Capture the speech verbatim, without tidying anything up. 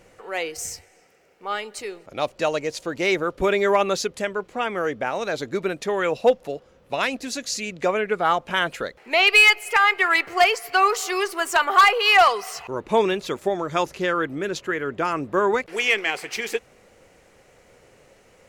Race. Mine too. Enough delegates for Gaver, putting her on the September primary ballot as a gubernatorial hopeful vying to succeed Governor Deval Patrick. Maybe it's time to replace those shoes with some high heels. Her opponents are former health care administrator Don Berwick. We in Massachusetts